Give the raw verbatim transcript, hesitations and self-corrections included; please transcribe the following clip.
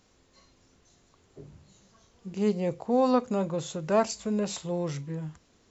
гинеколог на государственной службе